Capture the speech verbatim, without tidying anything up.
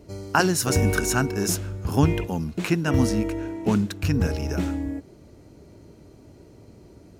Alles, was interessant ist rund um Kindermusik und Kinderlieder.